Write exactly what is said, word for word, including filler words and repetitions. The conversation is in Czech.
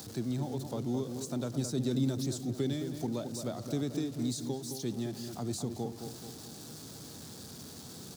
aktivního odpadu standardně se dělí na tři skupiny podle své aktivity, nízko, středně a vysoko.